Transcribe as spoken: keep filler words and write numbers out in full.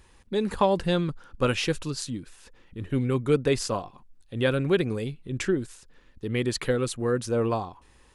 Men called him but a shiftless youth, in whom no good they saw, and yet unwittingly, in truth, they made his careless words their law.